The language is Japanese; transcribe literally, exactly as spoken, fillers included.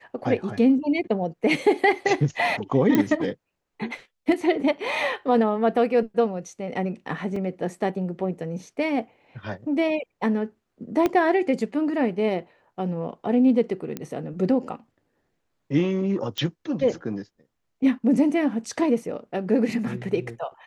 あ、これいはいはい。けんじゃねと思って。すごいですね。で、それで、あの、ま、東京ドームをちてあにあ、始めたスターティングポイントにして、はい。で、あの、だいたい歩いてじゅっぷんぐらいで、あの、あれに出てくるんです、あの、武道館。ええ、あ、じゅっぷんで着でくんですね。いや、もう全然、は近いですよ。あ、Google マップで行くええ。と。